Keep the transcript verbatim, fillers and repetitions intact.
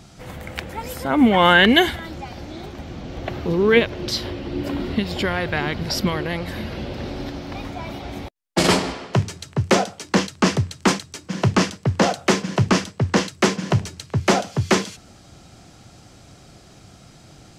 Someone ripped his dry bag this morning.